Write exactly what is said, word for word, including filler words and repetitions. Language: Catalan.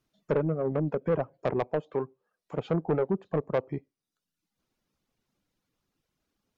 Prenen el nom de Pere, per l'apòstol, però són coneguts pel propi.